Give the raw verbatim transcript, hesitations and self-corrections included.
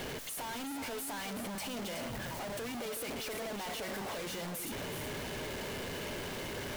Sine, cosine, and tangent are three basic trigonometric equations